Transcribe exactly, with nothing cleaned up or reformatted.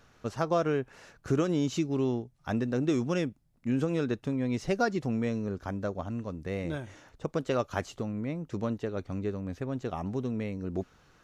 사과를 그런 인식으로 안 된다. 근데 이번에 윤석열 대통령이 세 가지 동맹을 간다고 한 건데 네. 첫 번째가 가치동맹, 두 번째가 경제동맹, 세 번째가 안보동맹을 못